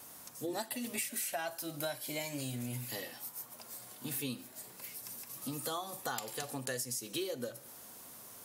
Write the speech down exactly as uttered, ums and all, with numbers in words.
Não é aquele bicho chato daquele anime. É. Enfim. Então, tá. O que acontece em seguida